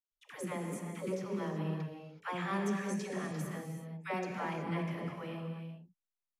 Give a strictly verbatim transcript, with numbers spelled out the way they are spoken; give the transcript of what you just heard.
presents The Little Mermaid by Hans Christian Andersen, read by Nneka Okoye.